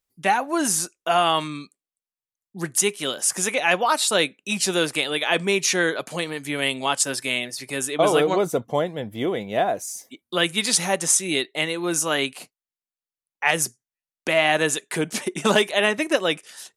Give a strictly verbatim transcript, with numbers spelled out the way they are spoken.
that was um, ridiculous. Because I watched like each of those games. Like I made sure appointment viewing, watch those games because it was oh, like it one, was appointment viewing. Yes, like you just had to see it, and it was like as bad as it could be. Like, and I think that like